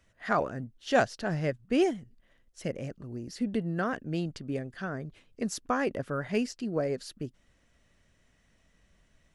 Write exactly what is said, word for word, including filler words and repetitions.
"How unjust I have been!" said Aunt Louise, who did not mean to be unkind in spite of her hasty way of speaking.